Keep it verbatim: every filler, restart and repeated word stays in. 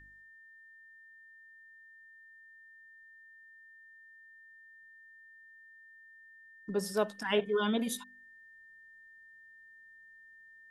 بالظبط، عادي واعملي.